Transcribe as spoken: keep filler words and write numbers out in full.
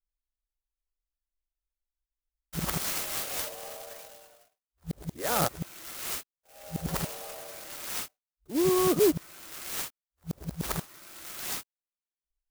Ja. Woohoo.